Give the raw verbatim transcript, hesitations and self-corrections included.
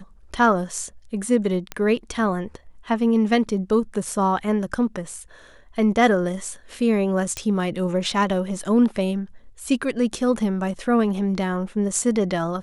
Talus exhibited great talent, having invented both the saw and the compass, and Daedalus, fearing lest he might overshadow his own fame, secretly killed him by throwing him down from the citadel of